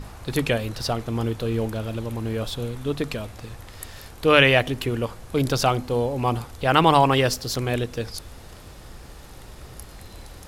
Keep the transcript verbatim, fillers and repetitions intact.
Det tycker jag är intressant när man är ute och joggar eller vad man nu gör. Så då tycker jag att det, då är det jäkligt kul och, och intressant. Och, och man, gärna man har några gäster som är lite